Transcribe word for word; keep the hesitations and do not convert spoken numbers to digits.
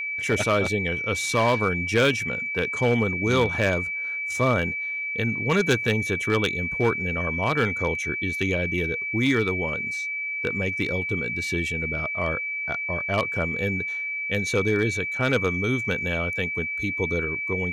exercising a, a sovereign judgment that Coleman will have fun. And one of the things that's really important in our modern culture is the idea that we are the ones that make the ultimate decision about our our outcome. And and so there is a kind of a movement now, I think, with people that are going